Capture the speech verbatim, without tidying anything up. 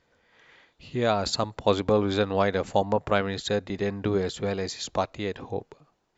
Here are some possible reasons why the former Prime Minister didn't do as well as his party had hoped